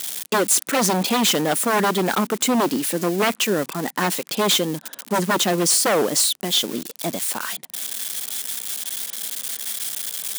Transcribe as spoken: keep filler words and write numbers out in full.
Its presentation afforded an opportunity for the lecture upon affectation with which I was so especially edified.